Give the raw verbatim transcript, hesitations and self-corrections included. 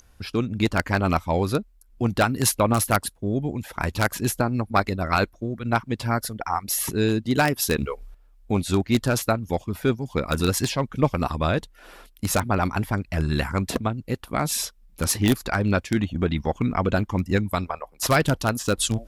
Stunden geht da keiner nach Hause. Und dann ist donnerstags Probe und freitags ist dann nochmal Generalprobe nachmittags und abends äh, die Live-Sendung. Und so geht das dann Woche für Woche. Also das ist schon Knochenarbeit. Ich sag mal, am Anfang erlernt man etwas. Das hilft einem natürlich über die Wochen, aber dann kommt irgendwann mal noch ein zweiter Tanz dazu.